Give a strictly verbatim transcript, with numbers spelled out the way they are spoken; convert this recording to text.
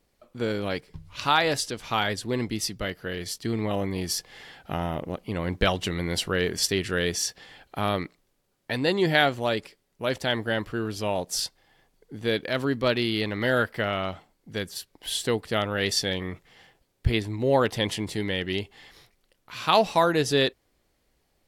the like highest of highs, winning B C Bike Race, doing well in these, uh, you know, in Belgium in this race, stage race. Um, and then you have like Lifetime Grand Prix results that everybody in America that's stoked on racing pays more attention to maybe. How hard is it